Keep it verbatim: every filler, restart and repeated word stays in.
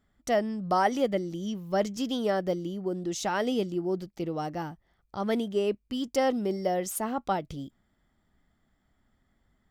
captain ಬಾಲ್ಯದಲ್ಲಿ ವರ್ಜೀನಿಯಾದಲ್ಲಿ ಒಂದು ಶಾಲೆಯಲ್ಲಿ ಓದುತ್ತಿರುವಾಗ ಅವನಿಗೆ ಪೀಟರ್ ಮಿಲ್ಲರ್ ಸಹಪಾಠಿ